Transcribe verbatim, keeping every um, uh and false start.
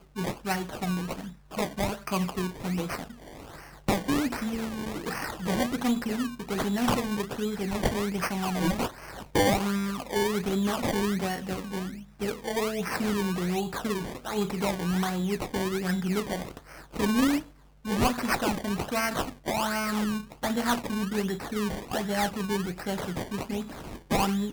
with right foundation, proper concrete foundation. I think you, they have become clean because you're not showing the clues, they're not showing the someone else, um, or they're not showing the, the, the, they're all feeling the whole truth all together, no matter which way you want to look at it. For me, you have to start from scratch, um, and they have to rebuild the truth, and they have to build the trust, excuse me, um,